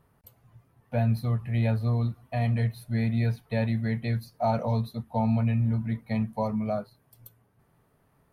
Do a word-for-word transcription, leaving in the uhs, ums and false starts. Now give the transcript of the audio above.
Benzotriazole and its various derivatives are also common in lubricant formulas.